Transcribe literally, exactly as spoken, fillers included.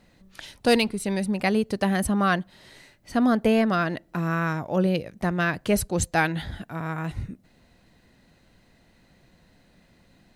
Toinen kysymys, mikä liittyy tähän samaan, samaan teemaan, ää, oli tämä keskustan ää,